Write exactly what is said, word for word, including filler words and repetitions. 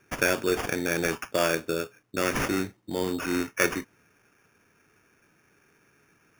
established and managed by the Nanshi Monji Education